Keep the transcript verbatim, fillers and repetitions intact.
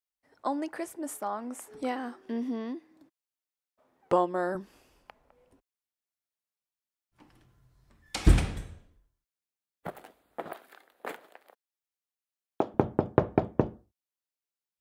Only Christmas songs. Yeah. Mm-hmm. Bummer.